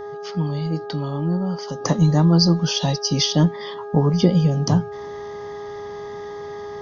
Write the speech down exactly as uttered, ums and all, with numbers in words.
ipfunwe rituma bamwe bafata ingamba zo gushakisha uburyo iyo nda